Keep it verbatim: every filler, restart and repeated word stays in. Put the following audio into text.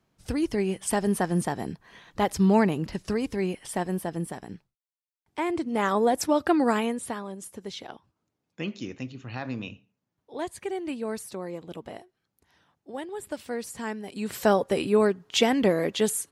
three three seven seven seven. That's morning to three three seven seven seven. And now let's welcome Ryan Salins to the show. Thank you. Thank you for having me. Let's get into your story a little bit. When was the first time that you felt that your gender just